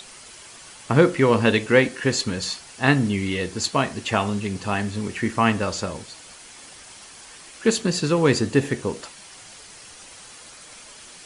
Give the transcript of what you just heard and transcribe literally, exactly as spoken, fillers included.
I hope you all had a great Christmas and New Year despite the challenging times in which we find ourselves. Christmas is always a difficult time.